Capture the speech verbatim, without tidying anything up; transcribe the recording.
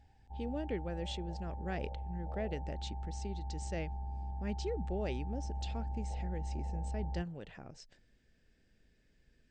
He wondered whether she was not right, and regretted that she proceeded to say, "My dear boy, you mustn't talk these heresies inside Dunwood House."